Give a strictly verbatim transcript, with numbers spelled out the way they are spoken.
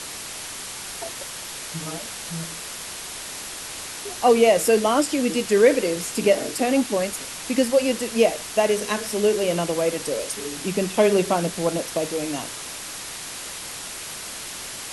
Oh yeah, so last year we did derivatives to get turning points, because what you do, yeah, that is absolutely another way to do it. You can totally find the coordinates by doing that.